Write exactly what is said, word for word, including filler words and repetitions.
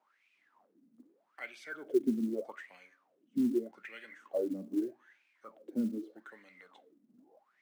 I decided to give another try, using the Dragonfly library that Tempest recommended.